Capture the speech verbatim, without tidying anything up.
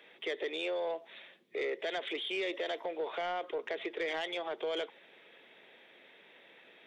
que ha tenido eh, tan afligida y tan acongojada por casi tres años a toda la